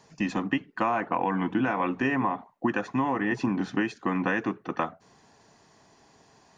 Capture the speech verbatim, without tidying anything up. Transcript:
Eestis on pikka aega olnud üleval teema, kuidas noori esindusvõistkonda edutada.